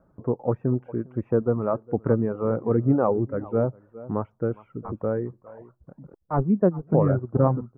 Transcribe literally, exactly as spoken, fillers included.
to osiem czy, czy siedem lat po premierze oryginału, także masz też tutaj... A widać, że to nie jest gra